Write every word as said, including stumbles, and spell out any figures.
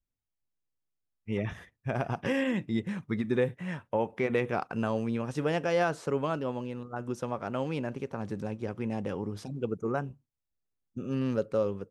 Iya. Iya, begitu deh. Oke deh Kak Naomi. Makasih banyak Kak ya. Seru banget ngomongin lagu sama Kak Naomi. Nanti kita lanjut lagi. Aku ini ada urusan kebetulan. Mm, betul, betul.